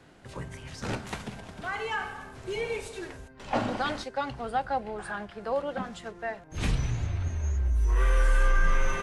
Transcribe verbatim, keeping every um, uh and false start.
Buradan çıkan kozak kabuğu sanki doğrudan çöpe.